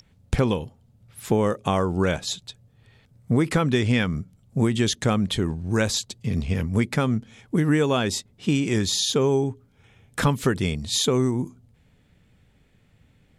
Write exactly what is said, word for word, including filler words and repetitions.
pillow for our rest. When we come to Him, we just come to rest in Him. We come, we realize He is so comforting, so